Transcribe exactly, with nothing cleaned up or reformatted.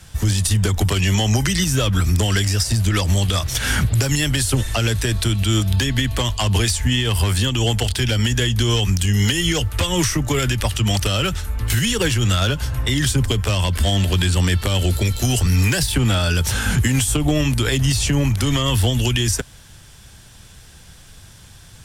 Positif d'accompagnement mobilisable dans l'exercice de leur mandat. Damien Besson, à la tête de D B Pain à Bressuire, vient de remporter la médaille d'or du meilleur pain au chocolat départemental, puis régional, et il se prépare à prendre désormais part au concours national. Une seconde édition demain, vendredi et samedi.